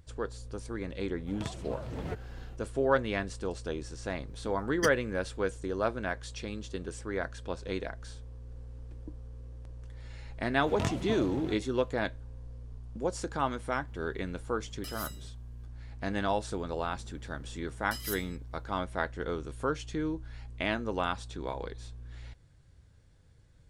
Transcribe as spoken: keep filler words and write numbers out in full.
That's where it's, the three and eight are used for. The four in the end still stays the same. So I'm rewriting this with the eleven x changed into three x plus eight x. And now what you do is you look at what's the common factor in the first two terms, and then also in the last two terms. So you're factoring a common factor of the first two and the last two always.